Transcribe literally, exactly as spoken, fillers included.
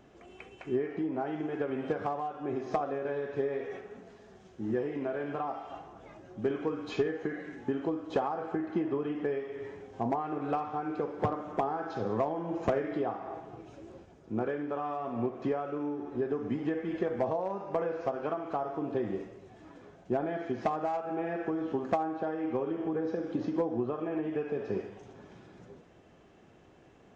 नवासी में जब इंतखाबात में हिस्सा ले रहे थे, यही नरेंद्र बिल्कुल छह फीट बिल्कुल चार फीट की दूरी पे अमानुल्लाह खान के ऊपर पांच राउंड फायर किया। नरेंद्र, मुत्यालू, ये जो बीजेपी के बहुत बड़े सरगर्म कारकुन थे, ये यानी फिसादात में कोई सुल्तान शाही गौलीपुरे से किसी को गुजरने नहीं देते थे।